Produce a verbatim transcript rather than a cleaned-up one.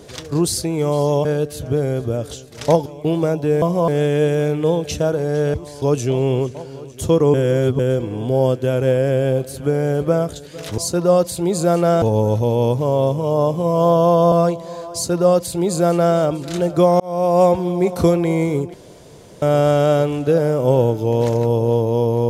روسیات ببخش آقا اومده نوکره آقا جون تو رو به مادرت ببخش صدات میزنم آهای صدات میزنم نگام میکنی بنده آقا